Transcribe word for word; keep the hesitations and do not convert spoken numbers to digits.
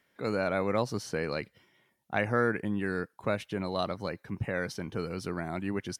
that, I would also say, like, I heard in your question a lot of like comparison to those around you, which is